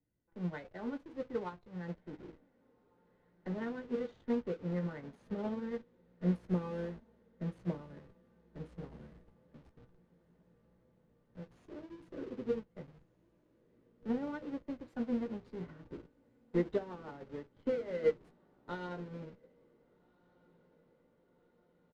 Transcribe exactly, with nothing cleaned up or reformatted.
right, almost as if you're watching on T V. And then I want you to shrink it in your mind, smaller and smaller and smaller and smaller and smaller. Like silly, silly itty bitty things. And then I want you to think of something that makes you happy. Your dog, your kids, um,